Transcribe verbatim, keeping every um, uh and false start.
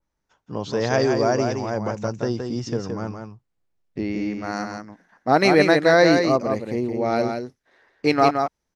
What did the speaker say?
No se deja ayudar y no, es bastante difícil, hermano. Sí, mano. Mano, y ven acá y, no, pero es que igual. Y no, y no